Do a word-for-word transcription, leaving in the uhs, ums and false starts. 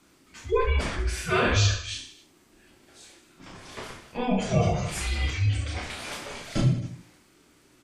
twenty-six. Oh.